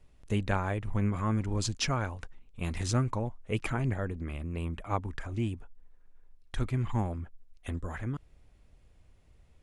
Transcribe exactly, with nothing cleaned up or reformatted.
They died when Muhammad was a child, and his uncle, a kind-hearted man named Abu Talib, took him home and brought him up.